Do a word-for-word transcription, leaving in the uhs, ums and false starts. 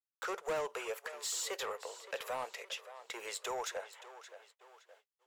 could well be of considerable advantage to his daughter.